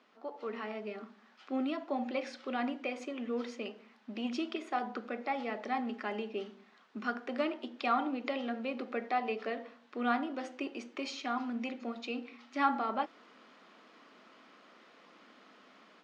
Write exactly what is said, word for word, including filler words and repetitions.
को उड़ाया गया। पूनिया कॉम्प्लेक्स पुरानी तहसील रोड से डीजे के साथ दुपट्टा यात्रा निकाली गई। भक्तगण इक्यावन मीटर लंबे दुपट्टा लेकर पुरानी बस्ती स्थित श्याम मंदिर पहुंचे, जहां बाबा